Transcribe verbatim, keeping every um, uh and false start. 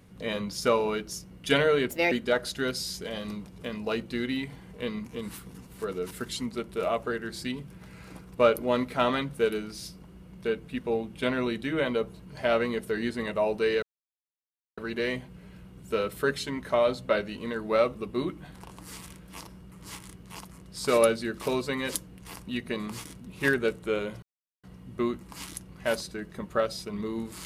And so it's generally it's very dexterous and, and light duty in, in for the frictions that the operators see. But one comment that is that people generally do end up having if they're using it all day every day, the friction caused by the inner web, the boot. So as you're closing it, you can hear that the boot has to compress and move